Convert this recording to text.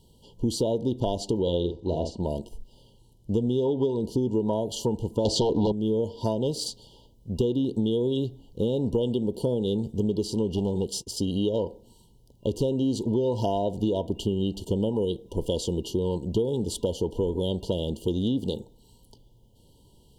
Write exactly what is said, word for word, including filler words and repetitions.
who sadly passed away last month. The meal will include remarks from Professor Lemire Hannes, Dedi Miri, and Brendan McKernan, the Medicinal Genomics C E O. Attendees will have the opportunity to commemorate Professor Mechoulam during the special program planned for the evening.